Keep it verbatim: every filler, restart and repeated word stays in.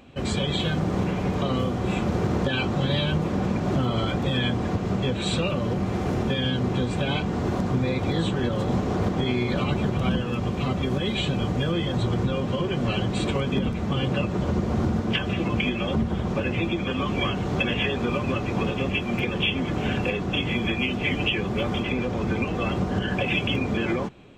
Taxation of that land, uh, and if so, then does that make Israel the occupier of a population of millions with no voting rights toward the occupying government? Absolutely not. But I think in the long run, and I say in the long run because I don't think we can achieve uh, this in the near future. We have to think about the long run. I think in the long